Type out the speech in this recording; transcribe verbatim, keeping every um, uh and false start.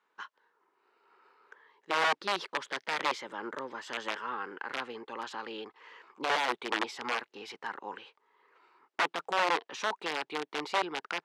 Vein kiihkosta tärisevän rouva Sazeran ravintolasaliin ja näytin, missä markiisitar oli. Mutta kuin sokeat, joiden silmät